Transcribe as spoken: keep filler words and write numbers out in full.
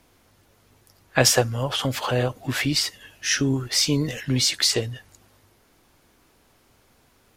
À sa mort, son frère ou fils Shu Xin lui succède.